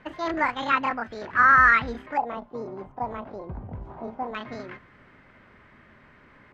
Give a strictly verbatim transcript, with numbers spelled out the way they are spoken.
Escape, look, I got double feed. Ah, oh, he split my feed. He split my feed. He split my feed.